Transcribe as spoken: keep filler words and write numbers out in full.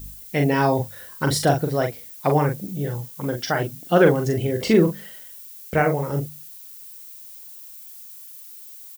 And now I'm stuck with like, I want to, you know, I'm going to try other ones in here too, but I don't want to un-